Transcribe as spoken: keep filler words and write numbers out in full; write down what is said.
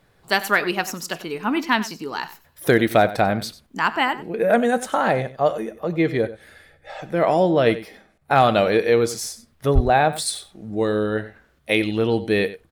That's right. We have some stuff to do. How many times did you laugh? thirty-five times. Not bad. I mean, that's high. I'll, I'll give you. They're all like, I don't know. It, it was, the laughs were a little bit